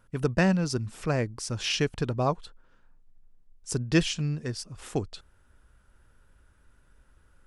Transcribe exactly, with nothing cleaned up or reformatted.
If the banners and flags are shifted about, sedition is afoot.